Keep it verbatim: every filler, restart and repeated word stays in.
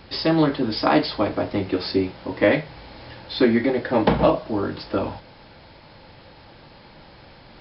Similar to the side swipe, I think you'll see, okay? So you're going to come upwards though.